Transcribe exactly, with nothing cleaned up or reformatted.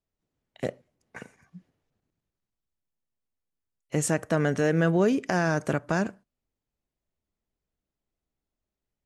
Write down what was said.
Eh, Exactamente, de me voy a atrapar.